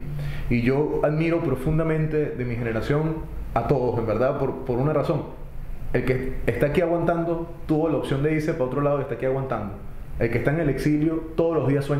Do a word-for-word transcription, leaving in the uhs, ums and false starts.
Y yo admiro profundamente de mi generación a todos, en verdad, por, por una razón. El que está aquí aguantando tuvo la opción de irse para otro lado y está aquí aguantando. El que está en el exilio todos los días sueña